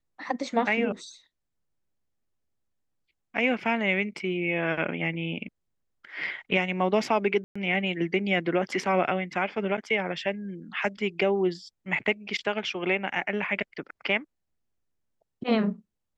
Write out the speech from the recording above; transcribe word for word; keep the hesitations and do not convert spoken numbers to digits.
محدش معاه ايوه، فلوس. ايوه فعلا يا بنتي. آه، يعني يعني موضوع صعب جدا. يعني الدنيا دلوقتي صعبة قوي. انت عارفة دلوقتي علشان حد يتجوز محتاج يشتغل شغلانة اقل حاجة بتبقى كام؟ كام؟